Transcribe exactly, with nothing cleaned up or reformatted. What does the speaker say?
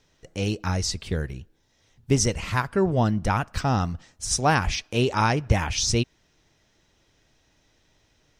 A I security. Visit HackerOne.com slash AI dash safety.